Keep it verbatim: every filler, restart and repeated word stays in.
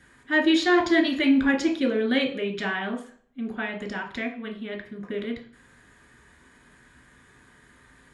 "Have you shot anything particular lately, Giles?" inquired the doctor when he had concluded.